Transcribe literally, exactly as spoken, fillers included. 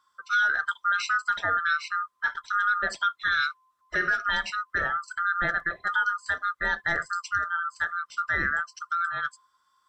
Prepare interpolations determination and determine baseband K. Favorite matching pairs and then made a big hit on seven band X and three on seven to the events to the events.